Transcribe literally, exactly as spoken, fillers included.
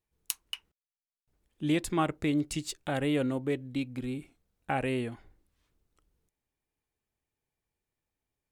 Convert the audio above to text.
Liet mar piny tich ariyo nobed digri ariyo